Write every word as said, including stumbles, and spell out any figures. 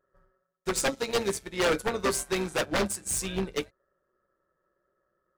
There's something in this video, it's one of those things that once it's seen, it